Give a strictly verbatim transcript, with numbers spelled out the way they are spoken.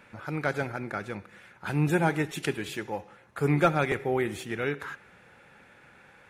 한 가정 한 가정 안전하게 지켜주시고 건강하게 보호해 주시기를